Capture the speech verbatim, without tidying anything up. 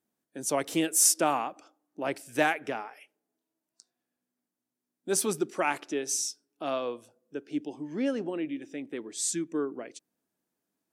And so I can't stop like that guy. This was the practice of the people who really wanted you to think they were super righteous.